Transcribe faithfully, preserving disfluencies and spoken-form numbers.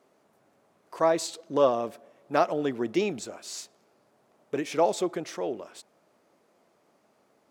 Christ's love not only redeems us, but it should also control us.